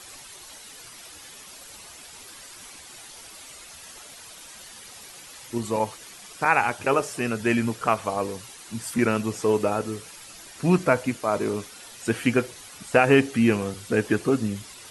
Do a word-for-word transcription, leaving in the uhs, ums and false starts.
Os orcs. Cara, aquela cena dele no cavalo, inspirando o soldado. Puta que pariu. Você fica... Você arrepia, mano. Você arrepia todinho.